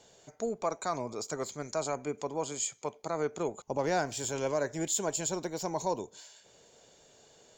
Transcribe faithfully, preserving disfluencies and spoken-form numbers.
pół parkanu z tego cmentarza, by podłożyć pod prawy próg. Obawiałem się, że lewarek nie wytrzyma ciężaru tego samochodu.